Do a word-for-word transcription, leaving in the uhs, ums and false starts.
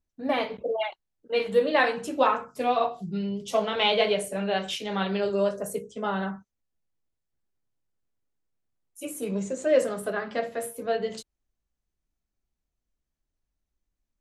Mentre nel duemilaventiquattro mh, c'ho una media di essere andata al cinema almeno due volte a settimana. Sì, sì, quest'estate sono stata anche al Festival del Cinema.